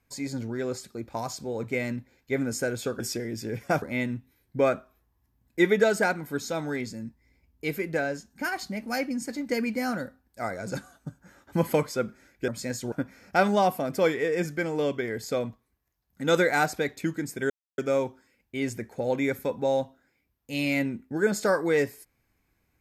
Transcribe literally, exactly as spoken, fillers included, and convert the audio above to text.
seasons realistically possible, again, given the set of circuit series we're in. But if it does happen for some reason, if it does, gosh, Nick, why are you being such a Debbie Downer? All right, guys, I'm going to focus up circumstances. Having a lot of fun. I told you, it's been a little bit here. So another aspect to consider, though, is the quality of football. And we're going to start with